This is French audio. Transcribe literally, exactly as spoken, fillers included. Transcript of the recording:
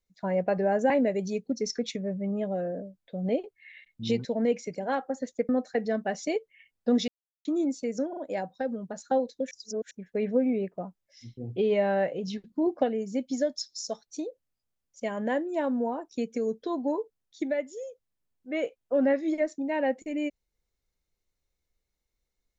enfin, il n'y a pas de hasard, il m'avait dit, écoute, est-ce que tu veux venir euh, tourner? J'ai mmh. tourné, et cetera. Après, ça s'était vraiment très bien passé. Donc, j'ai fini une saison et après, bon, on passera à autre chose. Il faut évoluer, quoi. Okay. Et, euh, et du coup, quand les épisodes sont sortis, c'est un ami à moi qui était au Togo qui m'a dit, mais on a vu Yasmina à la télé.